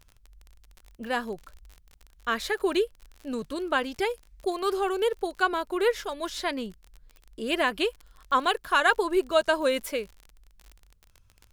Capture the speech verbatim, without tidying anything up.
গ্রাহক, "আশা করি নতুন বাড়িটায় কোনও ধরনের পোকামাকড়ের সমস্যা নেই। এর আগে আমার খারাপ অভিজ্ঞতা হয়েছে।"